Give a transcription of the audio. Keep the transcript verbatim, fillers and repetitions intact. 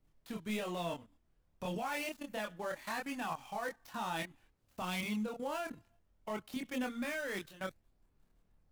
to be alone. But why is it that we're having a hard time finding the one or keeping a marriage and a